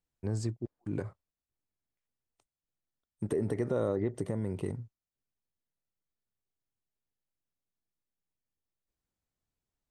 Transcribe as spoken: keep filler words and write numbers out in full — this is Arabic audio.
الناس دي كلها. انت انت كده جبت كام من كام؟